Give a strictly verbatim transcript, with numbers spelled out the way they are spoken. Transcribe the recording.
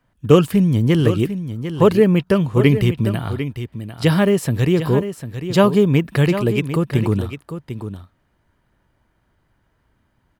Dolphin ᱧᱮᱧᱮᱞ ᱞᱟᱹᱜᱤᱫ ᱦᱚᱨ ᱨᱮ ᱢᱤᱫᱴᱟᱝ ᱦᱩᱰᱤᱧ ᱰᱷᱤᱯ ᱢᱮᱱᱟᱜᱼᱟ, ᱡᱟᱦᱟᱸᱨᱮ ᱥᱟᱸᱜᱷᱟᱨᱤᱭᱟᱹ ᱠᱚ ᱡᱟᱣᱜᱮ ᱢᱤᱫ ᱜᱷᱟᱹᱲᱤᱠ ᱞᱟᱹᱜᱤᱫ ᱠᱚ ᱛᱤᱸᱜᱩᱱᱟ ᱾